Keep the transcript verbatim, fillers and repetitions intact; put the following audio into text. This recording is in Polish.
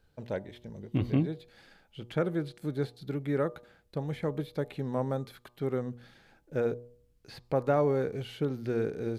tak, jeśli mogę mhm. powiedzieć, że czerwiec dwudziesty drugi rok to musiał być taki moment, w którym spadały szyldy